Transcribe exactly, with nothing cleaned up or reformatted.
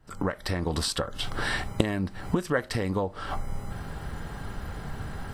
rectangle to start. And with rectangle,